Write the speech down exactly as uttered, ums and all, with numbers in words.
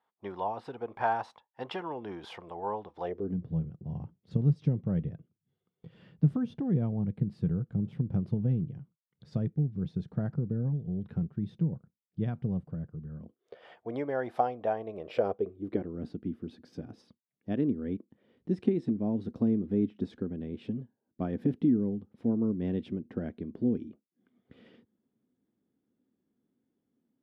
new laws that have been passed, and general news from the world of labor and employment law. So let's jump right in. The first story I want to consider comes from Pennsylvania. Seipel versus Cracker Barrel Old Country Store. You have to love Cracker Barrel. When you marry fine dining and shopping, you've got a recipe for success. At any rate, this case involves a claim of age discrimination by a fifty-year-old former management track employee.